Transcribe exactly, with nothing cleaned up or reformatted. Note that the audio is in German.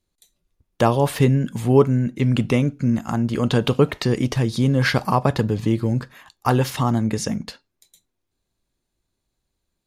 Daraufhin wurden im Gedenken an die unterdrückte italienische Arbeiterbewegung alle Fahnen gesenkt.